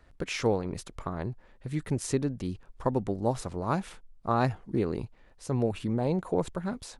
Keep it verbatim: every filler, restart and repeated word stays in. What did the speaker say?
But surely, Mister Pine, have you considered the probable loss of life? Aye, really. Some more humane course, perhaps?